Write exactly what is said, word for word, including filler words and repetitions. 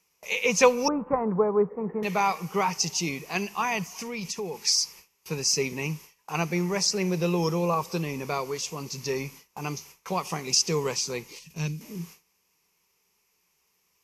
It's a weekend where we're thinking about gratitude. And I had three talks for this evening. And I've been wrestling with the Lord all afternoon about which one to do. And I'm quite frankly still wrestling. Um,